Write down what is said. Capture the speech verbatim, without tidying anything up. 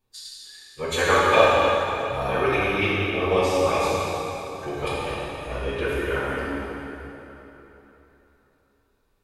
뭐 제가 I really was last book on it. I need to figure out.